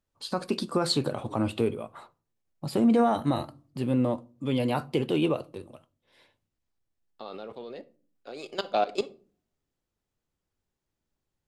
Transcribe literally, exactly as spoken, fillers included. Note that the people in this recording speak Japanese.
比較的詳しいから他の人よりは。まあ、そういう意味では、まあ、自分の分野に合ってるといえば合ってるのかな。ああ、なるほどね。あ、い、なんか、イン